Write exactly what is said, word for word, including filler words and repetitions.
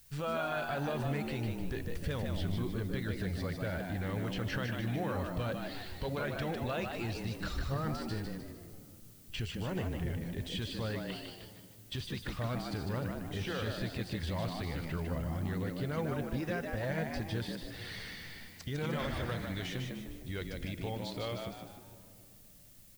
Uh, I love making big films and, and bigger things like that, you know, which I'm trying to do more of. But, but what I don't like is the constant just running, dude. It's just like, just a constant run. It's just, it gets exhausting after a while. And you're like, you know, would it be that bad to just, you know, you know like the recognition, you like the people and stuff.